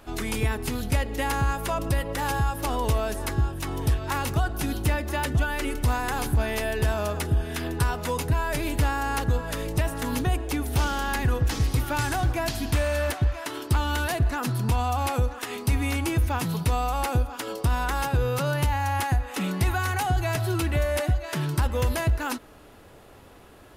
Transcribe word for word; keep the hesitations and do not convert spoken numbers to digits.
We are together for better, for worse. I go to church, I join the choir for your love. I go carry cargo just to make you fine. Oh, if I don't get today, I'll come tomorrow. Even if I'm above, oh yeah. If I don't get today, I go make come.